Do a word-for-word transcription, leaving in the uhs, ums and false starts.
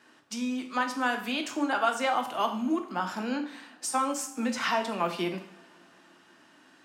die manchmal wehtun, aber sehr oft auch Mut machen. Songs mit Haltung auf jeden Fall.